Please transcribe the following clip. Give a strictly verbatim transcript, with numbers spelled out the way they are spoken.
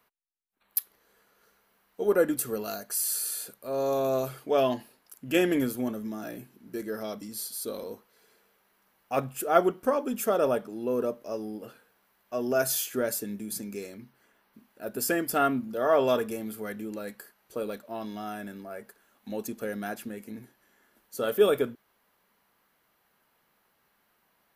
What would I do to relax? Uh, well, gaming is one of my bigger hobbies, so I'd, I would probably try to like load up a, a less stress-inducing game. At the same time, there are a lot of games where I do like play like online and like multiplayer matchmaking. So I feel like a